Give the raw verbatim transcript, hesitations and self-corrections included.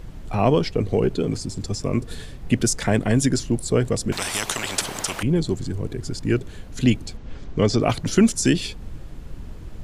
Aber Stand heute, und das ist interessant, gibt es kein einziges Flugzeug, was mit der herkömmlichen Turbine, so wie sie heute existiert, fliegt. neunzehnhundertachtundfünfzig